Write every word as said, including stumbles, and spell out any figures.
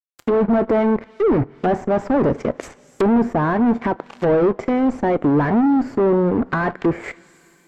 wo ich mir denke, hm, was, was soll das jetzt? Ich muss sagen, ich habe heute seit langem so eine Art Gefühl